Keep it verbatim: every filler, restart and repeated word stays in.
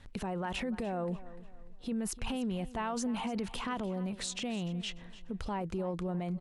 If I let her go, he must pay me a thousand head of cattle in exchange, replied the old woman.